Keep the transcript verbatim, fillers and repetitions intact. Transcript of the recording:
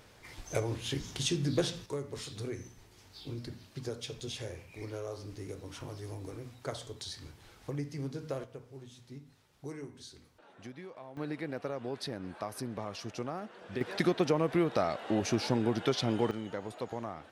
এবং সে কিছুদিন বেশ কয়েক বছর ধরেই উনি তো পিতার ছত্রছায়ায় কুমিল্লা রাজনৈতিক এবং সামাজিক অঙ্গনে কাজ করতেছিলেন, ফলে ইতিমধ্যে তার একটা পরিচিতি গড়ে উঠেছিল। যদিও আওয়ামী লীগের নেতারা বলছেন তাসিন বাহার সূচনা ব্যক্তিগত জনপ্রিয়তা ও সুসংগঠিত সাংগঠনিক ব্যবস্থাপনা